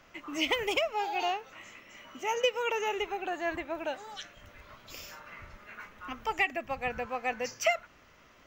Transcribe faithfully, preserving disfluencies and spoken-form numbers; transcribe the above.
जल्दी पकड़ो जल्दी पकड़ो जल्दी पकड़ो जल्दी पकड़ो पकड़ दो पकड़ दो पकड़ दो छप